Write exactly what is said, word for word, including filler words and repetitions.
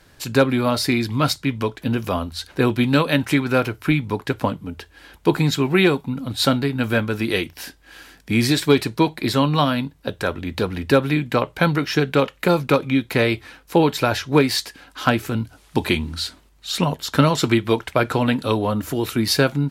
So W R Cs must be booked in advance. There will be no entry without a pre-booked appointment. Bookings will reopen on Sunday, November the eighth. The easiest way to book is online at www.pembrokeshire.gov.uk forward slash waste hyphen bookings. Slots can also be booked by calling oh one four three seven,